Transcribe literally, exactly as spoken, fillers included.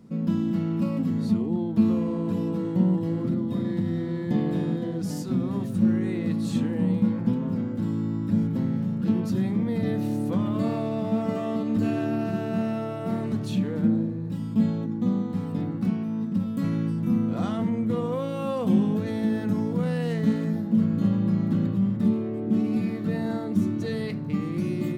So blow the whistle, freight train, and take me far on down the track. I'm going away, leaving today.